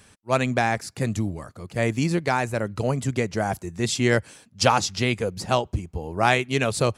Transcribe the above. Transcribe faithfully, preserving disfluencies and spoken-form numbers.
running backs can do work, okay? These are guys that are going to get drafted this year. Josh Jacobs help people, right? You know, so